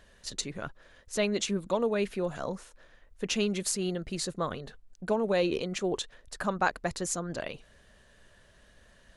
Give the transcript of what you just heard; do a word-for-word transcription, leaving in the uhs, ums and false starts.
to her, saying that you have gone away for your health, for change of scene and peace of mind. Gone away, in short, to come back better some day.